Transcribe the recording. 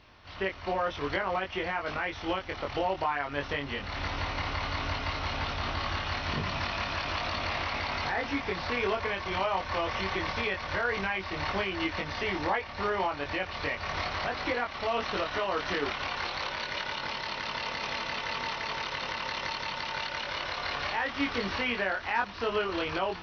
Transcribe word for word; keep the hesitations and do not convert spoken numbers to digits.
stick for us. We're going to let you have a nice look at the blow-by on this engine. As you can see, looking at the oil filter, you can see it's very nice and clean. You can see right through on the dipstick. Let's get up close to the filler tube. As you can see, there absolutely no